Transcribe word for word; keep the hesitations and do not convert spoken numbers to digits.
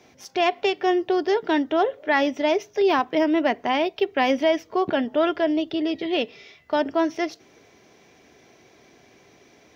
Step taken to the control price rise. तो यहाँ पे हमें बताया कि प्राइस राइज को कंट्रोल करने के लिए जो है कौन कौन से